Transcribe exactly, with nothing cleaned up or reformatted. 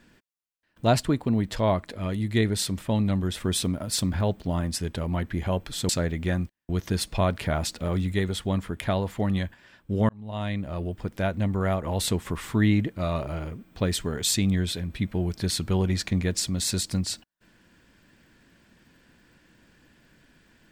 Last week when we talked, uh, you gave us some phone numbers for some uh, some helplines that uh, might be help. So, site again with this podcast. Uh, you gave us one for California Warm Line. Uh, we'll put that number out. Also for Freed, uh, a place where seniors and people with disabilities can get some assistance.